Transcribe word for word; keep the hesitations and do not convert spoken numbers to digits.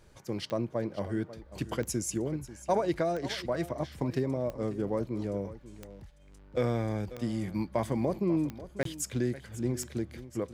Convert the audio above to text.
so ein Standbein erhöht die Präzision. Aber egal, ich schweife ab vom Thema. Äh, wir wollten hier äh, die Waffe modden. Rechtsklick, Linksklick,